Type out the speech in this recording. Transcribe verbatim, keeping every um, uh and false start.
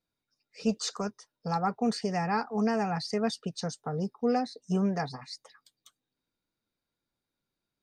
Hitchcock la va considerar una de les seves pitjors pel·lícules i un desastre.